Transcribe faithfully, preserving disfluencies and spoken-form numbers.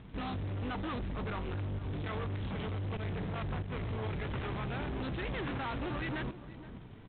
No, na plus ogromny. Chciałoby się, żeby w kolejnych latach też było organizowane? No oczywiście, że tak, no bo jednak